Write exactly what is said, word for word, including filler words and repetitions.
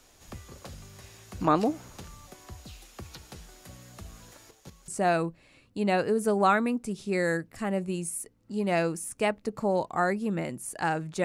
Mano? So, you know, it was alarming to hear kind of these, you know, skeptical arguments of